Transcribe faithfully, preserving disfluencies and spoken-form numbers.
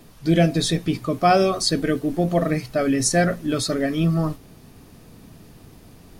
Durante su episcopado se preocupó por restablecer los organismos